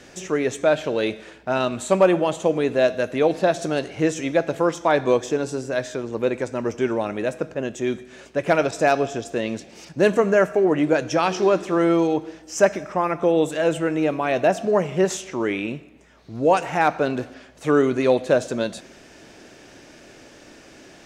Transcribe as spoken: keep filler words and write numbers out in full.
History especially. Um, somebody once told me that, that the Old Testament history, you've got the first five books, Genesis, Exodus, Leviticus, Numbers, Deuteronomy. That's the Pentateuch that kind of establishes things. Then from there forward, you've got Joshua through Second Chronicles, Ezra, Nehemiah. That's more history, what happened through the Old Testament.